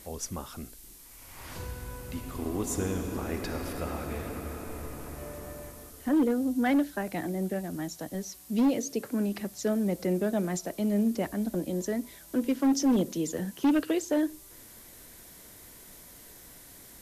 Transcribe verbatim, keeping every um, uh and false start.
ausmachen. Die große Weiterfrage. Hallo, meine Frage an den Bürgermeister ist, wie ist die Kommunikation mit den BürgermeisterInnen der anderen Inseln und wie funktioniert diese? Liebe Grüße!